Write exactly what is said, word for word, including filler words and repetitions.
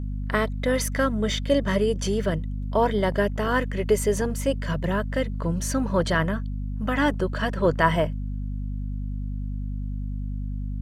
Actors का मुश्किल भरे जीवन और लगातार क्रिटिसिज्म से घबरा कर गुमसुम हो जाना बड़ा दुखद होता है।